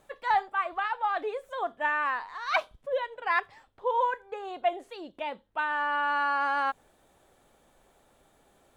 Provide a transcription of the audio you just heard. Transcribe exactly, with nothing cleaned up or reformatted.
เกินไปบ้าบอที่สุดอ่ะเพื่อนรักพูดดีเป็นสี่แก่ปาก